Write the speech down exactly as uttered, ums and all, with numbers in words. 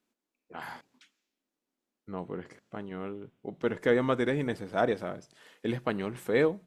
Ah, no, pero es que español... oh, pero es que había materias innecesarias, ¿sabes? El español feo,